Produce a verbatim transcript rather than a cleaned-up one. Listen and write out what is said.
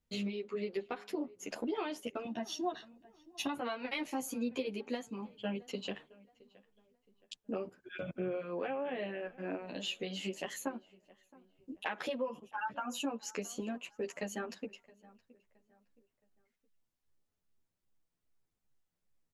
Je vais bouger de partout. C'est trop bien, ouais, c'est comme un patinoire. Je pense que ça va même faciliter les déplacements, j'ai envie de te dire. Donc, euh, ouais, ouais, euh, je vais, je vais faire ça. Après, bon, faut faire attention, parce que sinon, tu peux te casser un truc.